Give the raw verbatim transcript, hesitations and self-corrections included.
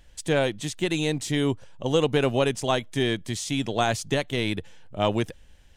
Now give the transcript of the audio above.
Uh, just getting into a little bit of what it's like to to see the last decade uh, with